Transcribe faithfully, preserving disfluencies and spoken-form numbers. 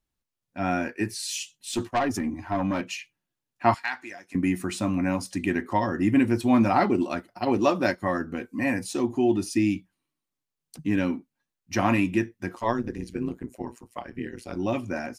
uh, it's surprising how much, how happy I can be for someone else to get a card, even if it's one that I would like. I would love that card, but man, it's so cool to see, you know, Johnny get the card that he's been looking for for five years. I love that.